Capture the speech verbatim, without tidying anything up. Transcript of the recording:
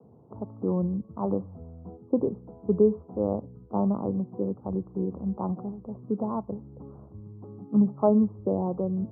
Meditationen, alles für dich, für dich, für deine eigene Spiritualität. Und danke, dass du da bist. Und ich freue mich sehr, denn